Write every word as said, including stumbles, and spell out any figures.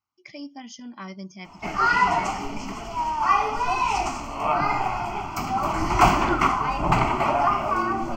Creu fersiwn a oedd yn tebyg i